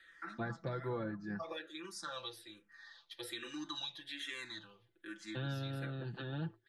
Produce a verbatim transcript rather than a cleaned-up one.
Mais pagode. Pagodinho, um samba, assim. Tipo assim, não mudo muito de gênero, eu digo assim, sabe? Uhum.